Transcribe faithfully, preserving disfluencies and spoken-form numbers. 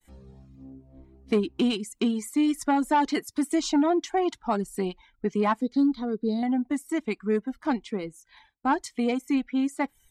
The E E C spells out its position on trade policy with the African, Caribbean and Pacific group of countries, but the A C P Secretary